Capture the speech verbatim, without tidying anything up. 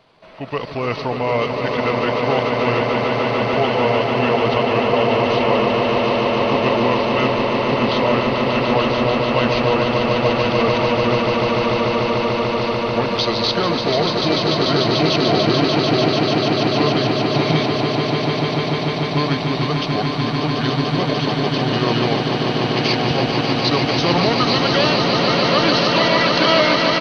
Good bit of play from uh, Nicky Dendick, brought in the brought uh, Louis Alexander down the left side. Good bit of work from him, good inside, good right foot, nice strike, always there. Mike says the scary thought, it's all good as it is, Burning with the next one, it could be in the middle, so what's on the early on? He's on the game, and he's scored again!